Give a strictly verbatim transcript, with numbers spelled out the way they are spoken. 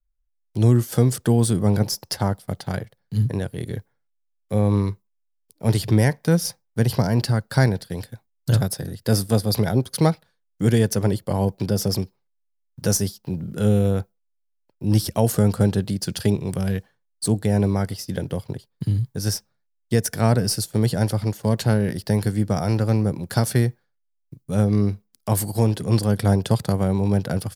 null Komma fünf Dose über den ganzen Tag verteilt, mhm. in der Regel. Ähm, und ich merke das, wenn ich mal einen Tag keine trinke. Ja. Tatsächlich. Das ist was, was mir Angst macht. Würde jetzt aber nicht behaupten, dass, das, dass ich äh, nicht aufhören könnte, die zu trinken, weil so gerne mag ich sie dann doch nicht. Mhm. Es ist, jetzt gerade ist es für mich einfach ein Vorteil, ich denke, wie bei anderen mit dem Kaffee, ähm, aufgrund unserer kleinen Tochter, weil im Moment einfach